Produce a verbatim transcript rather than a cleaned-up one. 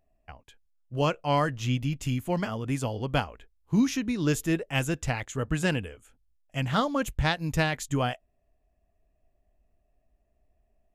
What are G D T formalities all about? Who should be listed as a tax representative? And how much patent tax do I